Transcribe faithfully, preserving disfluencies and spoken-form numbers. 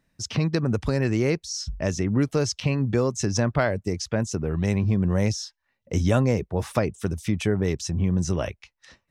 Kingdom of the Planet of the Apes. As a ruthless king builds his empire at the expense of the remaining human race, a young ape will fight for the future of apes and humans alike.